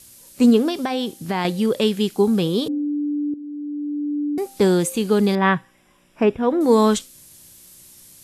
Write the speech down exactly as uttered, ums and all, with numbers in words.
Thì những máy bay và u a vê của Mỹ từ Sigonella, hệ thống mua